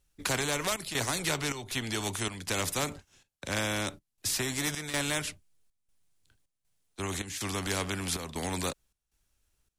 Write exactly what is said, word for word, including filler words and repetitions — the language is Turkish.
kareler var ki hangi haberi okuyayım diye bakıyorum bir taraftan. Ee, sevgili dinleyenler, dur bakayım, şurada bir haberimiz vardı, onu da